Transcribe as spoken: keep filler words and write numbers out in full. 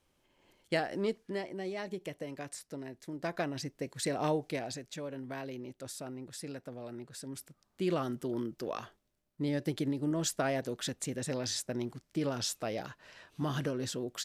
Ja nyt näin jälkikäteen katsottuna, että sun takana sitten, kun siellä aukeaa se Jordan Valley, niin tuossa on niin kuin sillä tavalla niin kuin semmoista tilan tuntua. Niin jotenkin niin kuin nostaa ajatukset siitä sellaisesta niin kuin tilasta ja mahdollisuuksista.